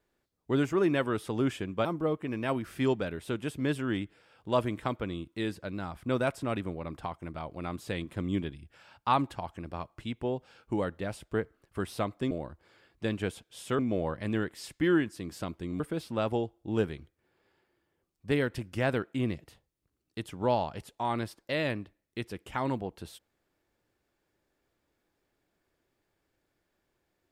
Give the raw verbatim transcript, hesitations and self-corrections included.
where there's really never a solution, but I'm broken and now we feel better. So just misery, loving company is enough. No, that's not even what I'm talking about when I'm saying community. I'm talking about people who are desperate for something more than just serving more, and they're experiencing something, surface level living. They are together in it. It's raw, it's honest, and it's accountable to